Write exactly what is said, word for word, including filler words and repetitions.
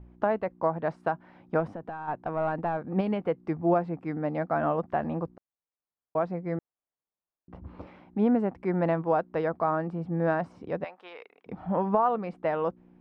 taitekohdassa, jossa tämä tavallaan tämä menetetty vuosikymmen, joka on ollut tämän niin kuin vuosikymmen, viimeiset kymmenen vuotta, joka on siis myös jotenkin valmistellut